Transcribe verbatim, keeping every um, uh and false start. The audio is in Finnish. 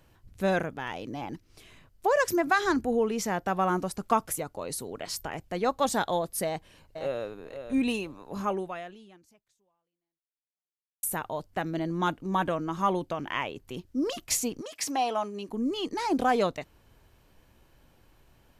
Förväinen. Voidaanko me vähän puhua lisää tavallaan tuosta kaksijakoisuudesta, että joko sä oot se ö, ylihaluva ja liian seksuaalinen, sä oot tämmönen mad- Madonna, haluton äiti. Miksi, miksi meillä on niin, kuin niin näin rajoitettu?